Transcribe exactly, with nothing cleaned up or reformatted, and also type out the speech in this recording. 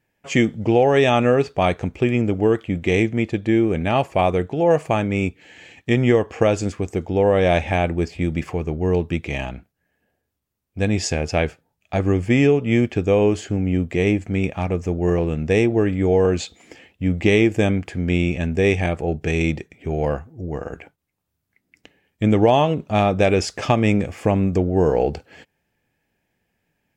you glory on earth by completing the work you gave me to do. And now, Father, glorify me in your presence with the glory I had with you before the world began. Then he says, I've, I've revealed you to those whom you gave me out of the world, and they were yours. You gave them to me, and they have obeyed your word. In the wrong uh, that is coming from the world,